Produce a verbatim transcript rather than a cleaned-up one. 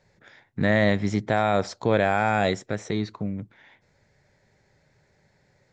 né? Visitar os corais, passeios com